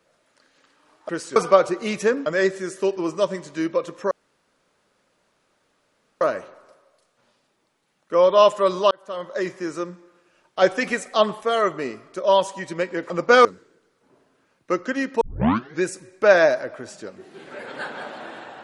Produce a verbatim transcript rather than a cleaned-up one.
Christian was about to eat him, and the atheist thought there was nothing to do but to pray. Pray. God, after a lifetime of atheism, I think it's unfair of me to ask you to make me... And the bear... But could you put this bear a Christian?